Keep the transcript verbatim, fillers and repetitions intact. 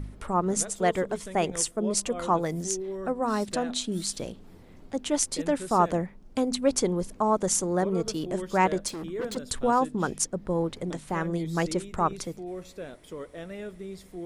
promised letter of thanks from Mister Collins arrived on Tuesday, addressed to their father and written with all the solemnity of gratitude which a twelve months abode in the family might have prompted.